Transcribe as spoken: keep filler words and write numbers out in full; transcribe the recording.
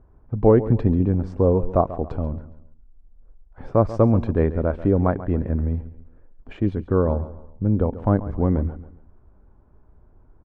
The boy continued in a slow, thoughtful tone. I saw someone today that I feel might be an enemy, but she's a girl. Men don't fight with women.